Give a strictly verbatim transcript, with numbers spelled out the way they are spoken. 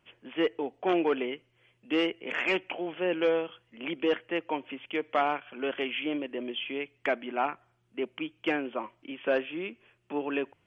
et aux Congolais de retrouver leur liberté confisquée par le régime de M. Kabila depuis quinze ans. Il s'agit pour le